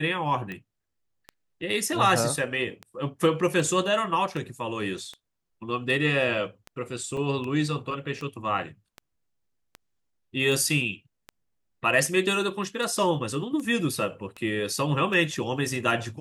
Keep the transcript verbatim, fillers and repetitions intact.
a ordem. E aí, sei lá se isso Aham. é meio. Foi o professor da aeronáutica que falou isso. O nome dele é professor Luiz Antônio Peixoto Vale. E assim, parece meio teoria da conspiração, mas eu não duvido, sabe? Porque são realmente homens em idade de